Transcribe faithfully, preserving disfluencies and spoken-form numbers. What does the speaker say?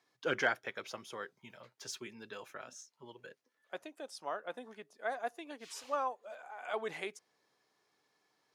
a draft pick of some sort, you know, to sweeten the deal for us a little bit. I think that's smart. I think we could. I, I think I could. Well, I, I would hate